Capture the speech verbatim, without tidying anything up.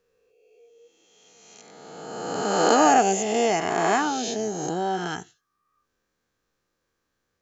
пора уже дома